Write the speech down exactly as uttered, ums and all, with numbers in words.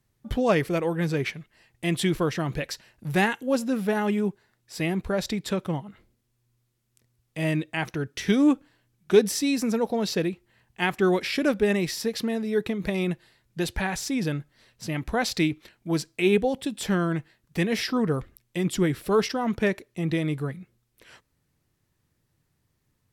play for that organization and two first-round picks. That was the value Sam Presti took on. And after two good seasons in Oklahoma City, after what should have been a six-man of the year campaign this past season, Sam Presti was able to turn Dennis Schroeder into a first-round pick in Danny Green.